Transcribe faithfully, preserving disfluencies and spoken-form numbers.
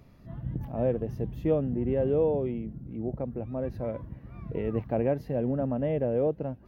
a ver, decepción, diría yo, y, y buscan plasmar esa, eh, descargarse de alguna manera, de otra,